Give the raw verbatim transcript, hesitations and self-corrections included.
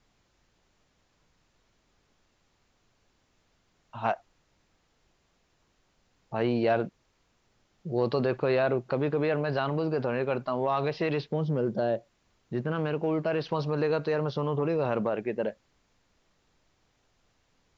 हाँ भाई यार, वो तो देखो यार, कभी कभी यार मैं जानबूझ के थोड़ी करता हूँ, वो आगे से रिस्पॉन्स मिलता है। जितना मेरे को उल्टा रिस्पॉन्स मिलेगा तो यार मैं सुनू थोड़ी हर बार की तरह।